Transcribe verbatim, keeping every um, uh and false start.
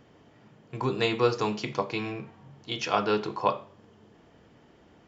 Good neighbours don't keep talking each other to court